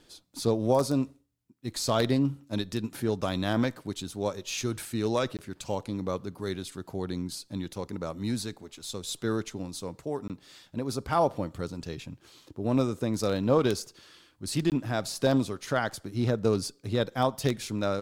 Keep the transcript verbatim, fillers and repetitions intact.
So it wasn't exciting and it didn't feel dynamic, which is what it should feel like if you're talking about the greatest recordings and you're talking about music, which is so spiritual and so important. And it was a PowerPoint presentation. But one of the things that I noticed was he didn't have stems or tracks, but he had those, he had outtakes from the